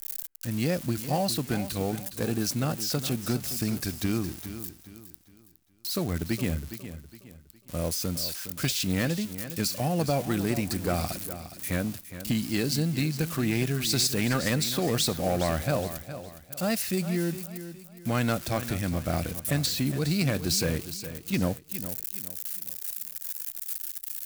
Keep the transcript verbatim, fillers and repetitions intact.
And yet we've also been told that it is not such a good thing to do. So where to begin? Well, since Christianity is all about relating to God, and He is indeed the creator, sustainer, and source of all our help, I figured, why not talk to Him about it and see what He had to say? You know,